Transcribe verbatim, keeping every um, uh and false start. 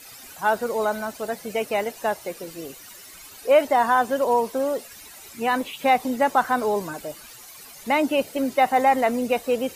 hazır olandan sonra sizə gəlib qaz çəkəcəyik. Ev də hazır oldu, yəni şikayətimizə baxan olmadı. Mən getdim dəfələrlə Mingəçevir